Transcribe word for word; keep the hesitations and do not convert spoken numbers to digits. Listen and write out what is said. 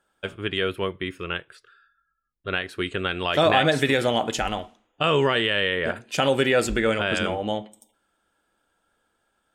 videos won't be for the next the next week, and then like. Oh, next... I meant videos on like the channel. Oh right, yeah, yeah, yeah. yeah channel videos will be going up um, as normal.